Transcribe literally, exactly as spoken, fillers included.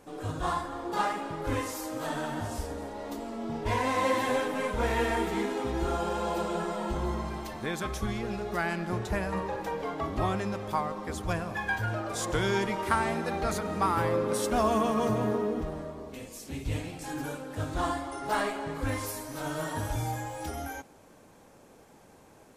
A lot like Christmas everywhere you go. There's a tree in the Grand Hotel, one in the park as well, a sturdy kind that doesn't mind the snow. It's beginning to look a lot like Christmas.